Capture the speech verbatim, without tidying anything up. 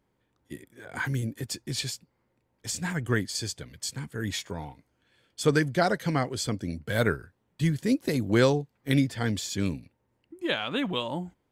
I mean, it's it's just, it's not a great system. It's not very strong. So they've got to come out with something better. Do you think they will anytime soon? Yeah, they will.